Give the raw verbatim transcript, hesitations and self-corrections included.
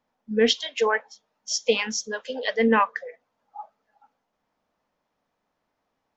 Mister George stands looking at the knocker.